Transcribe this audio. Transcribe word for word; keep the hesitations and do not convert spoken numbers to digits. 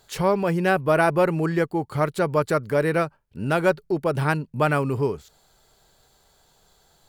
छ महिना बराबर मूल्यको खर्च बचत गरेर नगद उपधान बनाउनुहोस्।